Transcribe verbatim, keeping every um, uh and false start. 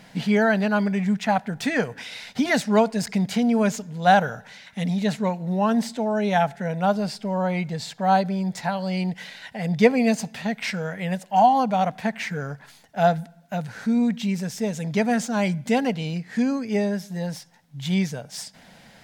here, and then I'm going to do chapter two. He just wrote this continuous letter, and he just wrote one story after another story, describing, telling, and giving us a picture, and it's all about a picture of, of who Jesus is, and giving us an identity, who is this Jesus?